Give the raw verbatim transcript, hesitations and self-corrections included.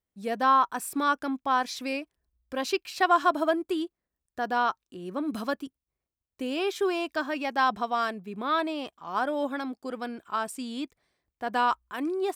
यदा अस्माकं पार्श्वे प्रशिक्षवः भवन्ति तदा एवं भवति। तेषु एकः यदा भवान् विमाने आरोहणं कुर्वन् आसीत् तदा अन्यस्य